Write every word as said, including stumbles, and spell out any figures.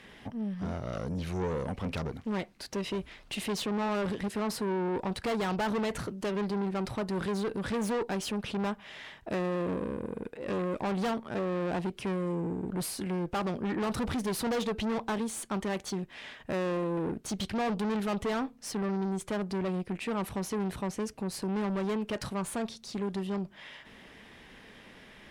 Mmh. Euh, niveau euh, empreinte carbone. Ouais, tout à fait. Tu fais sûrement euh, référence au... En tout cas, il y a un baromètre d'avril deux mille vingt-trois de Réseau, réseau Action Climat euh, euh, en lien euh, avec euh, le, le, pardon, l'entreprise de sondage d'opinion Harris Interactive. Euh, typiquement, en deux mille vingt et un, selon le ministère de l'Agriculture, un Français ou une Française consommait en moyenne quatre-vingt-cinq kilos de viande.